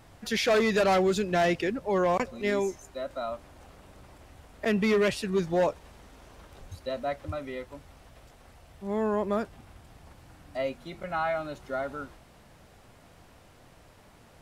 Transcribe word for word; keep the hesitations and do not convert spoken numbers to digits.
to show you that I wasn't naked, alright? Now, step out. And be arrested with what? Step back to my vehicle. Alright, mate. Hey, keep an eye on this driver.